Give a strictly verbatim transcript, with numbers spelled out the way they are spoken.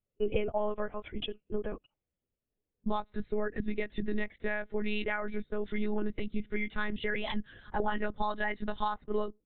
in all of our health regions, no doubt. Lots to sort as we get to the next uh, forty-eight hours or so for you. I want to thank you for your time, Sherry, and I wanted to apologize to the hospital